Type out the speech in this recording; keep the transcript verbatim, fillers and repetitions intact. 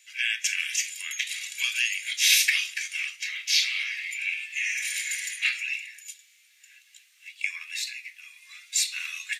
You are mistaken, no. Smaug